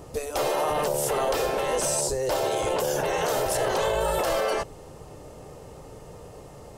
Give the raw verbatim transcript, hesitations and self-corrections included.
Feel hard from missing you.